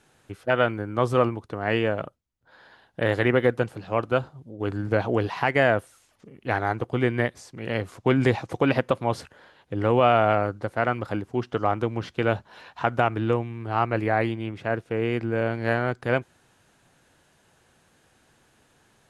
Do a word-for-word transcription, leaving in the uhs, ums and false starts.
فعلا النظرة المجتمعية آه، غريبة جدا في الحوار ده، وال- والحاجة في- يعني عند كل الناس، يعني في كل في كل حتة في مصر، اللي هو ده فعلا ما خلفوش، دول عندهم مشكلة، حد عامل لهم عمل يا عيني مش عارف ايه ال- الكلام.